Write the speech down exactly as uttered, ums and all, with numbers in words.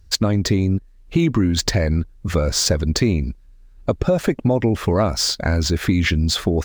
nineteen, Hebrews ten, verse seventeen. A perfect model for us, as Ephesians four